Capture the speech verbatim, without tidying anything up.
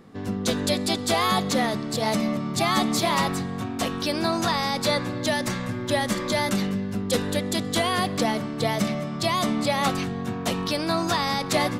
Чат-чат-чат-чат-чат, покинула чат-чат-чат-чат. Чат-чат-чат-чат-чат-чат, покинула чат.